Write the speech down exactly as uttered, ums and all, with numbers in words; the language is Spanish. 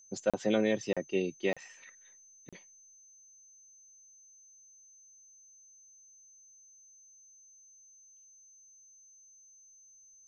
Estás en la universidad, ¿qué, qué haces?